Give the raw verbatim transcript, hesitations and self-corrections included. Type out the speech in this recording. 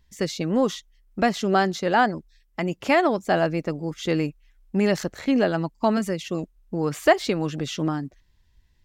עושה שימוש בשומן שלנו. אני כן רוצה להביא את הגוף שלי מלכתחילה למקום הזה שהוא עושה שימוש בשומן.